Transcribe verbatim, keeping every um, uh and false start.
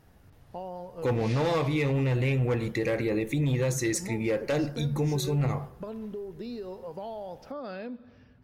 Como no había una lengua literaria definida, se escribía tal y como sonaba.